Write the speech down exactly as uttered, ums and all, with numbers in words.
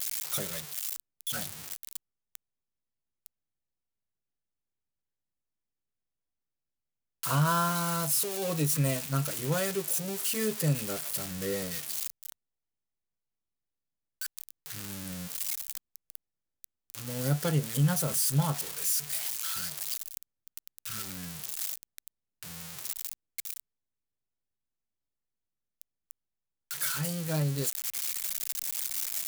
海外に。はい。ああ、そうですね。なんかいわゆる高級店だったんで、うーん、もうやっぱり皆さんスマートですね。はい。うん。海外です。